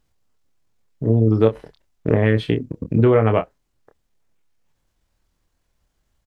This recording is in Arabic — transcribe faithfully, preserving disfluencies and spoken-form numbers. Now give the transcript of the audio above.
بالظبط. ماشي، دور انا بقى.